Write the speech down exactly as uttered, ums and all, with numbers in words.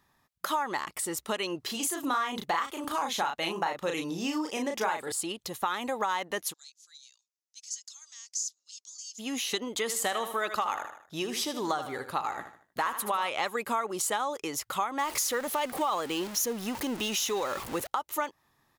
CarMax is putting peace of mind back in car shopping by putting you in the driver's seat to find a ride that's right for you. Because at CarMax, we believe you shouldn't just settle for a car. You should love your car. That's why every car we sell is CarMax certified quality, so you can be sure with upfront